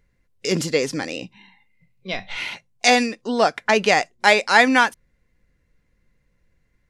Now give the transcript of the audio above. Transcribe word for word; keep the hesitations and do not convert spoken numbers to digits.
in today's money. Yeah. And look, I get, I, I'm not